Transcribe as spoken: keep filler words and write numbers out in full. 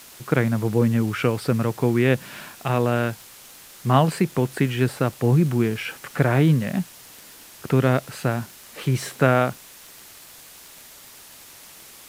Ukrajina vo vojne už osem rokov je, ale mal si pocit, že sa pohybuješ v krajine, ktorá sa chystá